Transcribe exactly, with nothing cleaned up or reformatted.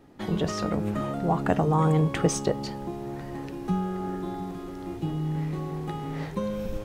And just sort of walk it along and twist it.